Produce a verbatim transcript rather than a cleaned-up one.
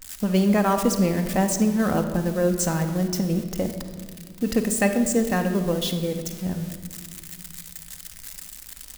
Levine got off his mare and, fastening her up by the roadside, went to meet Tip, who took a second scythe out of a bush and gave it to him.